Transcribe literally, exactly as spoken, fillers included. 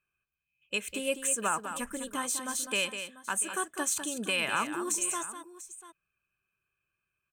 エフティーエックス は顧客に対しまして、預かった資金で暗号資産